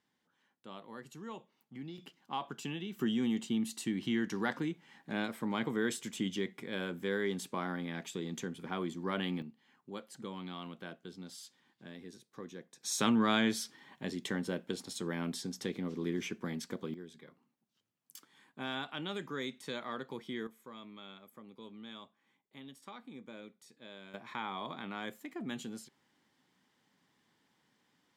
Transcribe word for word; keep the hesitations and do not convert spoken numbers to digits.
dot org. It's a real unique opportunity for you and your teams to hear directly uh, from Michael. Very strategic, uh, very inspiring actually in terms of how he's running and what's going on with that business. Uh, his project Sunrise, as he turns that business around since taking over the leadership reins a couple of years ago. Uh, another great uh, article here from uh, from the Globe and Mail, and it's talking about uh, how, and I think I've mentioned this